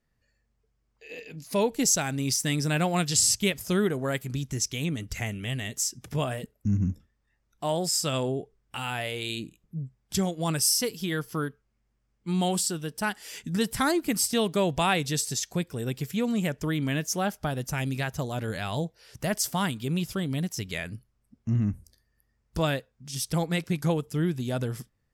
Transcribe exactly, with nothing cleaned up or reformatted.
focus on these things, and I don't want to just skip through to where I can beat this game in ten minutes, but mm-hmm. also I don't want to sit here for most of the time. The time can still go by just as quickly. Like, if you only had three minutes left by the time you got to letter L, that's fine. Give me three minutes again. Mm-hmm. But just don't make me go through the other